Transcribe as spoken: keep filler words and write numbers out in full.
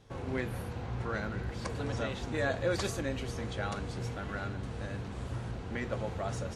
with parameters. Limitations. So, yeah, it was just an interesting challenge this time around, and, and made the whole process